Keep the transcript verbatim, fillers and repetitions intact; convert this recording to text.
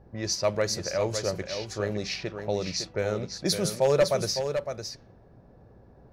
be a subrace of elves who have extremely shit quality sperm. This was followed up by the